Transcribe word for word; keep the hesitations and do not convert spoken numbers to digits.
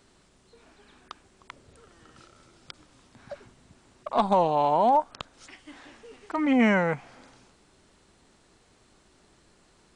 Oh, come here.